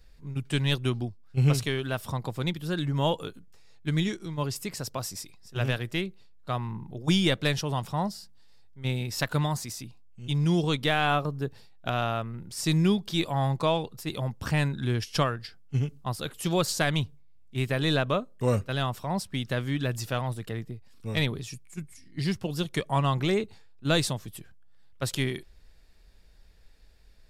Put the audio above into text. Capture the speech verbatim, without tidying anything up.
nous tenir debout. Mm-hmm. Parce que la francophonie, puis tout ça, l'humour, euh, le milieu humoristique, ça se passe ici. C'est mm-hmm. la vérité. Comme, oui, il y a plein de choses en France, mais ça commence ici. Mm-hmm. Ils nous regardent. Euh, c'est nous qui ont encore, tu sais, on prend le charge. Mm-hmm. En, tu vois, Samy, il est allé là-bas, ouais. il est allé en France, puis il a vu la différence de qualité. Ouais. Anyway, juste pour dire qu'en anglais, là, ils sont foutus. Parce que